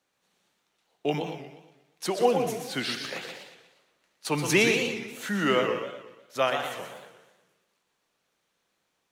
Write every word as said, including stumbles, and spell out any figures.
um zu uns zu sprechen, zum Segen für sein Volk.